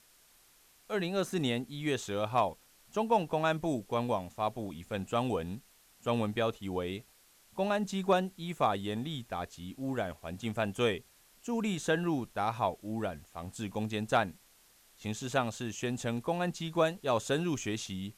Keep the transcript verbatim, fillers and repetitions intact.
二零二四年一月十二号，中共公安部官网发布一份专文，专文标题为“公安机关依法严厉打击污染环境犯罪，助力深入打好污染防治攻坚战”。形式上是宣称公安机关要深入学习